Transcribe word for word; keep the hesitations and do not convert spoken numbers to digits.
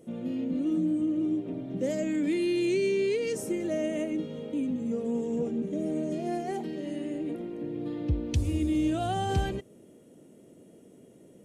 There is healing in your name. In your